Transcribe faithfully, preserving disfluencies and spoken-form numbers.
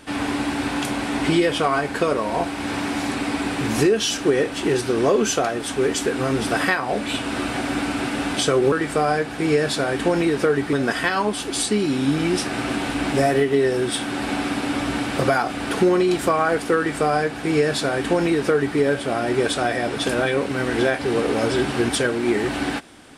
P S I cutoff. This switch is the low side switch that runs the house. So thirty-five P S I, twenty to thirty. When the house sees that it is about twenty-five, thirty-five P S I, twenty to thirty P S I, I guess I have it set. I don't remember exactly what it was. It's been several years.